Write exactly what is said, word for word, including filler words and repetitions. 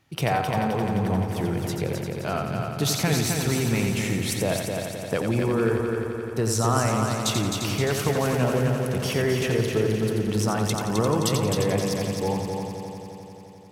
recap on what we've been going through it together. Um, just kind of these three main truths that, that, that we were designed to care for one another, to carry each other's burdens. We were designed to grow together as people.